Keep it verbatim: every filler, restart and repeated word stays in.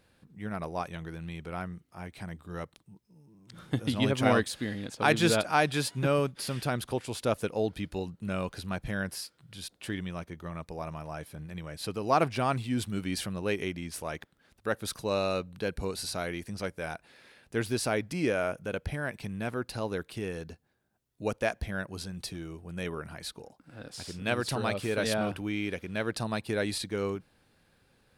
you're not a lot younger than me, but I'm I kind of grew up. You have child. more experience. I'll I just I just know sometimes cultural stuff that old people know because my parents just treated me like a grown up a lot of my life. And anyway, so the, a lot of John Hughes movies from the late eighties, like The Breakfast Club, Dead Poet Society, things like that. There's this idea that a parent can never tell their kid what that parent was into when they were in high school. Yes, I could never tell rough. my kid I yeah. smoked weed. I could never tell my kid I used to go